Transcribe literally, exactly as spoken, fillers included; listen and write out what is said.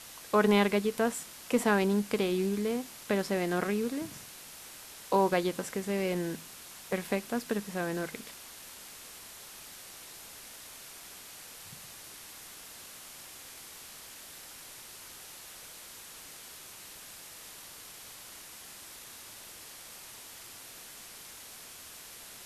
hornear galletas que saben increíble, pero se ven horribles, o galletas que se ven perfectas, pero que saben horrible.